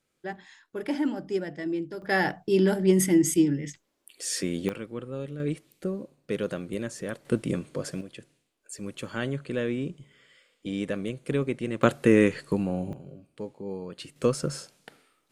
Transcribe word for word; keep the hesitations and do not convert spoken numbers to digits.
porque es emotiva también, toca hilos bien sensibles. Sí, yo recuerdo haberla visto, pero también hace harto tiempo, hace muchos, hace muchos años que la vi. Y también creo que tiene partes como un poco chistosas.